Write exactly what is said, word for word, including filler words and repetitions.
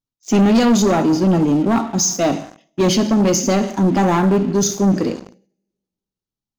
Si no hi ha usuaris d'una llengua, es perd, i això també és cert en cada àmbit d'ús concret.